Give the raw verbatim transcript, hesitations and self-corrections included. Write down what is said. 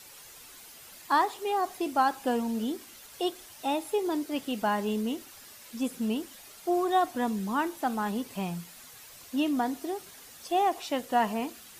आज मैं आपसे बात करूंगी एक ऐसे मंत्र के बारे में जिसमें पूरा ब्रह्मांड समाहित है। ये मंत्र छह अक्षर का है